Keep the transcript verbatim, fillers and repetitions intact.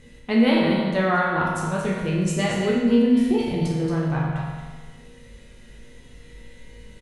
And then there are lots of other things that wouldn't even fit into the runabout.